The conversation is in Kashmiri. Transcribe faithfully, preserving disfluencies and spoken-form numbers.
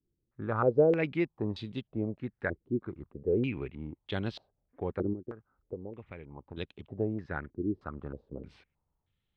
लिहाजा लگہِ تٔمۍ سٕنٛزِ ٹیمٕکہِ تحقیقٕچ ابتدٲئی ؤری چَنَس کوتر مٹر تہٕ مونگہٕ پھلٮ۪ن مُتعلِق ابتدٲئی زانکٲری سمجھنَس منٛز۔